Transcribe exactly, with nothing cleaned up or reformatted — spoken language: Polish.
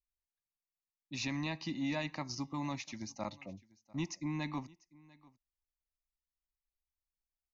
Ziemniaki i jajka w zupełności wystarczą. Nic innego w